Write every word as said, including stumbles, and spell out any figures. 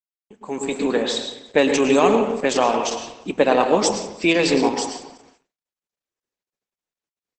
Confitures. Pel juliol, fesols, i per a l'agost, figues i most.